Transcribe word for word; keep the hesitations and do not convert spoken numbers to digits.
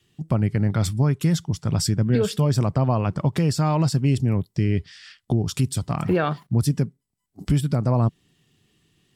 kumppani, kanssa voi keskustella siitä myös Just. toisella tavalla, että okei, saa olla se viisi minuuttia, kun skitsotaan, mutta sitten pystytään tavallaan